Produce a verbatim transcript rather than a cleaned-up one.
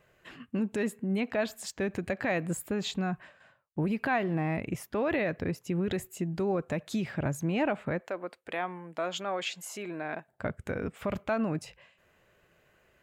Ну, то есть мне кажется, что это такая достаточно уникальная история, то есть и вырасти до таких размеров, это вот прям должно очень сильно как-то фартануть.